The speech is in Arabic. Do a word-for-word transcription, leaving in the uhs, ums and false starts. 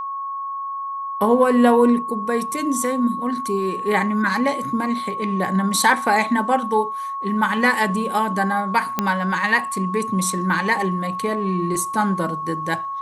هو لو الكوبايتين زي ما قلتي يعني معلقة ملح، إلا أنا مش عارفة إحنا برضو المعلقة دي، آه ده أنا بحكم على معلقة البيت مش المعلقة المكيال الستاندرد ده.